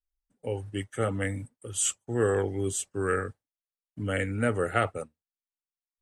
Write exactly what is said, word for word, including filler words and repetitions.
of becoming a squirrel whisperer may never happen.